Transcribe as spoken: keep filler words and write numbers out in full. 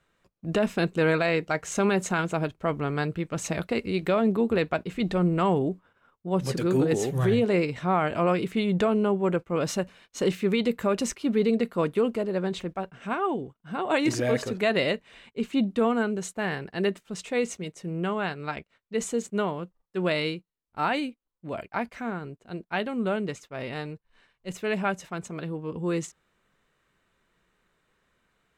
definitely relate. Like so many times I've had a problem and people say, okay, you go and Google it. But if you don't know what, what to Google, Google, it's right. really hard. Or if you don't know what the problem is. So, so if you read the code, just keep reading the code. You'll get it eventually. But how? How are you exactly. supposed to get it if you don't understand? And it frustrates me to no end. Like, this is not the way I work. I can't. And I don't learn this way. And it's really hard to find somebody who who is